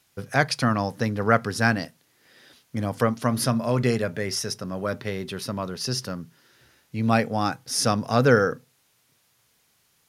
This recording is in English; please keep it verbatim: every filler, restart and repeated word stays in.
external thing to represent it, you know, from, from some O data based system, a web page or some other system. You might want some other